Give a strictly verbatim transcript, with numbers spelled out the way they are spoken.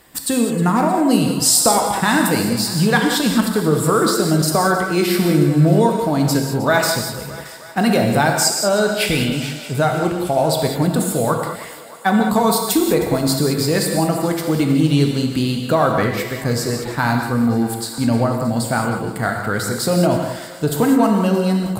to not only stop halvings, you'd actually have to reverse them and start issuing more coins aggressively. And again, that's a change that would cause Bitcoin to fork and would cause two Bitcoins to exist, one of which would immediately be garbage because it had removed, you know, one of the most valuable characteristics. So no, the twenty-one million